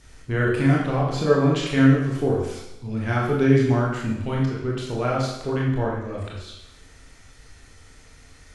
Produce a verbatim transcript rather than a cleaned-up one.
They are camped opposite our lunch cairn of the fourth, only half a day's march from the point at which the last boarding party left us.